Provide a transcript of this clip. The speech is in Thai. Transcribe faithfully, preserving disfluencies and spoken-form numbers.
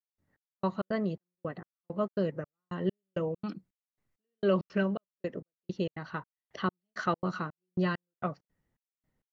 พอเขาจะหนีตำรวจอะ เขาก็เกิดแบบว่า ลื่นล้ม ล้มแล้วแบบเกิดอุบัติเหตุอะค่ะ ทำให้เขาอะค่ะ วิญญาณออก